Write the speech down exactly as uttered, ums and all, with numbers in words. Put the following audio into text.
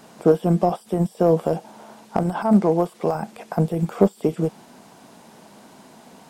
It was embossed in silver, and the handle was black and encrusted with